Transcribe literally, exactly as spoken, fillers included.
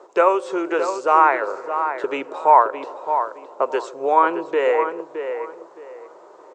Those who desire to be part of this one big